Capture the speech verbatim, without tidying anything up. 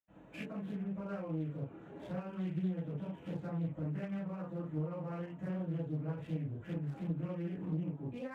Czy tam się wypadało mi to? Szalnej gminy to to, czasami pandemia była, to choroba, ale teraz jest dla siebie. Przede wszystkim zdrowie ludzi.